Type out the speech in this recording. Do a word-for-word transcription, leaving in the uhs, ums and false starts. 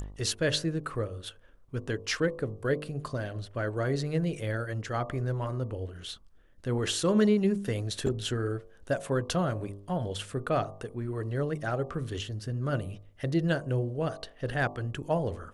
especially the crows, with their trick of breaking clams by rising in the air and dropping them on the boulders. There were so many new things to observe that for a time we almost forgot that we were nearly out of provisions and money and did not know what had happened to Oliver.